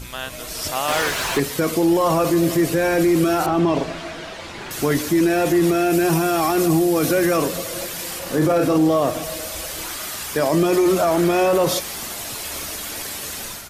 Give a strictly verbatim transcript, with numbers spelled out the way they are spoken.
Menos hard. اتقوا الله بامتثال ما أمر واجتناب ما نهى عنه وزجر. عباد الله، اعملوا الأعمال